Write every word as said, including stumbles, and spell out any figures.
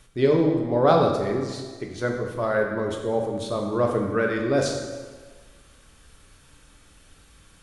The old moralities exemplified most often some rough and ready lesson.